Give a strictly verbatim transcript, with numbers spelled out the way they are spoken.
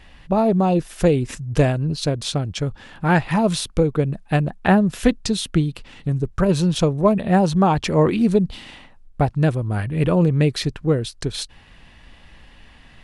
"By my faith, then," said Sancho, "I have spoken, and am fit to speak in the presence of one as much, or even... but never mind, it only makes it worse to